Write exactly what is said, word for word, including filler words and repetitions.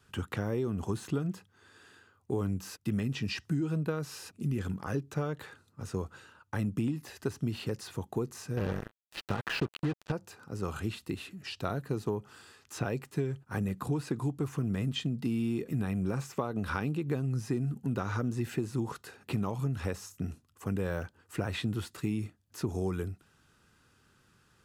Türkei und Russland. Und die Menschen spüren das in ihrem Alltag. Also ein Bild, das mich jetzt vor kurzem äh, stark schockiert hat, also richtig stark, also zeigte eine große Gruppe von Menschen, die in einen Lastwagen reingegangen sind und da haben sie versucht, Knochenresten von der Fleischindustrie zu holen.